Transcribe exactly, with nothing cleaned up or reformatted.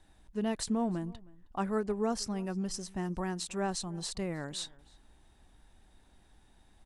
The next moment, I heard the rustling of Missus Van Brandt's dress on the stairs.